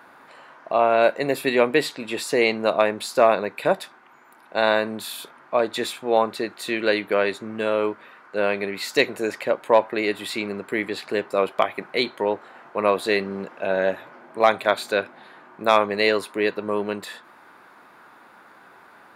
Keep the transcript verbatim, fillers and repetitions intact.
Uh, in this video I'm basically just saying that I'm starting a cut, and I just wanted to let you guys know that I'm going to be sticking to this cut properly. As you've seen in the previous clip, that was back in April when I was in uh, Lancaster. Now I'm in Aylesbury at the moment.